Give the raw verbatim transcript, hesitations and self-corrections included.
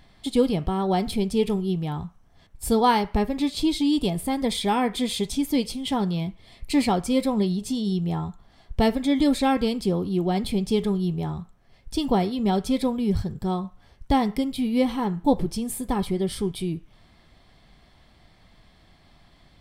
百分之九点八 完全接种疫苗。此外 百分之七十一点三 的十二至十七岁青少年至少接种了一剂疫苗， 百分之六十二点九 已完全接种疫苗。尽管疫苗接种率很高，但根据约翰霍普金斯大学的数据，